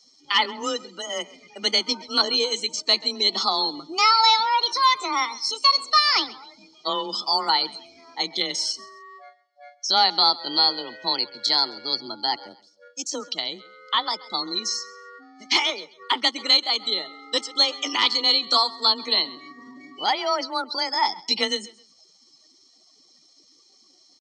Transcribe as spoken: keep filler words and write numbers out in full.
I would, but, but I think Maria is expecting me at home. No, I already talked to her. She said it's fine. Oh, all right. I guess. Sorry about the My Little Pony pajamas. Those are my backups. It's okay. I like ponies. Hey, I've got a great idea. Let's play Imaginary Dolph Lundgren. Why do you always want to play that? Because it's